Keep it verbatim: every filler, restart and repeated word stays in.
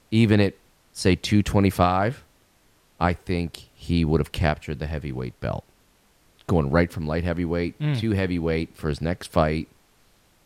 even at, say, two twenty-five, I think he would have captured the heavyweight belt. Going right from light heavyweight mm. to heavyweight for his next fight.